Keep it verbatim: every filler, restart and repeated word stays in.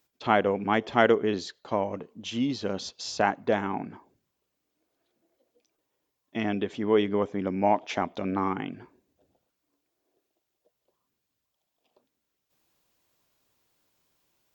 title. My title is called Jesus Sat Down. And if you will, you go with me to Mark chapter nine.